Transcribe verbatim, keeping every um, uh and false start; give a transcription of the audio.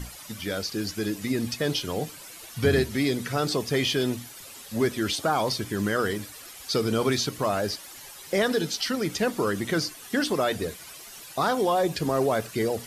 suggest is that it be intentional, that it be in consultation with your spouse if you're married, so that nobody's surprised, and that it's truly temporary. Because here's what I did. I lied to my wife, Gail,